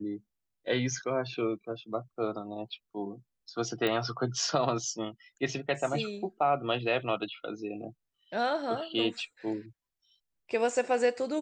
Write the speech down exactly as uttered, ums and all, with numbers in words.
ali. É isso que eu acho, que eu acho bacana, né? Tipo, se você tem essa condição, assim. E você fica até mais Sim. culpado, mais leve na hora de fazer, né? Aham, Porque, não- tipo, porque você fazer tudo